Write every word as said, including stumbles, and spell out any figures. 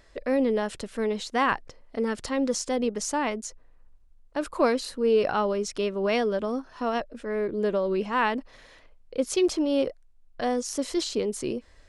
earn enough to furnish that, and have time to study besides. Of course, we always gave away a little, however little we had. It seemed to me a sufficiency.